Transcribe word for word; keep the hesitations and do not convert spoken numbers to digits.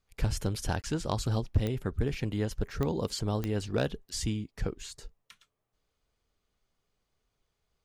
Customs taxes also helped pay for British India's patrol of Somalia's Red Sea coast.